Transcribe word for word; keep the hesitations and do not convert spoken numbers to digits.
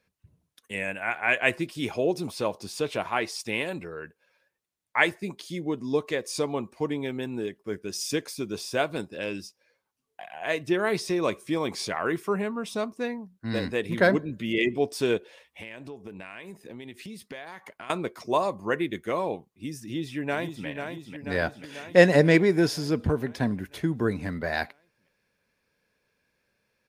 And I, I think he holds himself to such a high standard. I think he would look at someone putting him in the like the sixth or the seventh as, I dare I say, like feeling sorry for him or something, mm, that, that he okay. wouldn't be able to handle the ninth. I mean, if he's back on the club, ready to go, he's he's your ninth he's man. Your ninth, your ninth, yeah, your ninth, and and maybe this is a perfect time to, to bring him back.